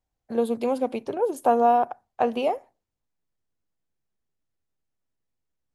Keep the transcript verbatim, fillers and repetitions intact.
los últimos capítulos. ¿Estás a- al día?